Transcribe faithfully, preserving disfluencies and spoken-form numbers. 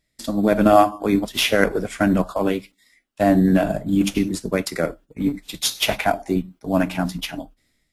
on the webinar, or you want to share it with a friend or colleague, then uh, YouTube is the way to go. You just check out the, the One Accounting channel.